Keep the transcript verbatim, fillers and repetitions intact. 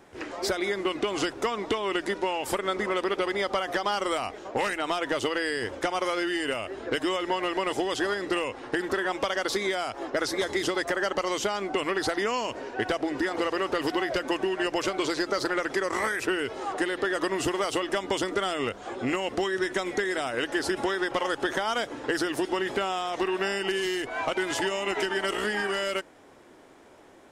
Saliendo entonces con todo el equipo fernandino, la pelota venía para Camarda. Buena marca sobre Camarda de Viera. Le quedó al Mono, el Mono jugó hacia adentro. Entregan para García. García quiso descargar para Dos Santos, no le salió. Está punteando la pelota el futbolista Cotunio, apoyándose hacia atrás en el arquero Reyes, que le pega con un zurdazo al campo central. No puede Cantera. El que sí puede para despejar es el futbolista Brunelli. Atención que viene River.